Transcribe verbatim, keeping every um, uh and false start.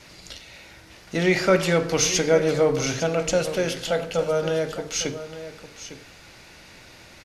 Jeżeli chodzi o postrzeganie Wałbrzycha, no często jest traktowane jako przykład